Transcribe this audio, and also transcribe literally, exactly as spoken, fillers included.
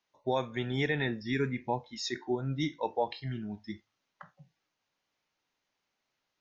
Può avvenire nel giro di pochi secondi o pochi minuti.